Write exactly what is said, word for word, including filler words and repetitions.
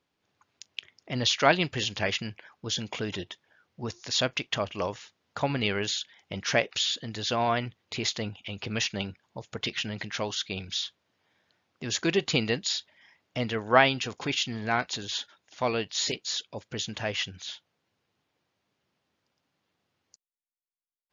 An Australian presentation was included, with the subject title of Common Errors and Traps in Design, Testing and Commissioning of Protection and Control Schemes. There was good attendance, and a range of questions and answers followed sets of presentations.